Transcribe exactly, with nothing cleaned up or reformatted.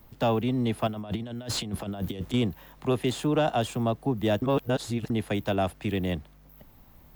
taoriny ny fanamarinana sy ny fanadihadiana. Profesora Asomakoby Atmao ny fahitalavim-pirenena.